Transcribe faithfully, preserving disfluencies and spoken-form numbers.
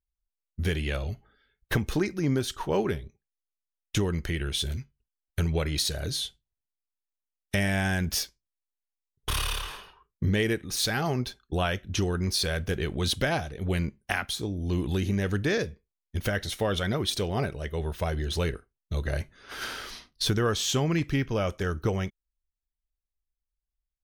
video completely misquoting Jordan Peterson and what he says, and made it sound like Jordan said that it was bad, when absolutely he never did. In fact, as far as I know, he's still on it like over five years later. Okay. So there are so many people out there going